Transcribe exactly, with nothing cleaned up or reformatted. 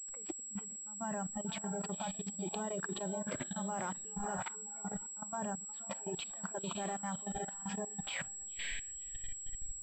Avară, aici vedeți o parte iubitoare, căci avem primăvara, fiindcă primăvara, sunt fericită că lucrarea mea a fost excelentă aici.